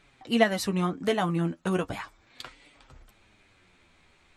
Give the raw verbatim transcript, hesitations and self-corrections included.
y la desunión de la Unión Europea.